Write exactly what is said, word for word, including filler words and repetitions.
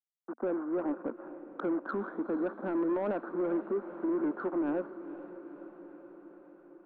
C'est quoi le dire en fait? Comme tout, c'est-à-dire qu'à un moment, la priorité, c'est le tournage.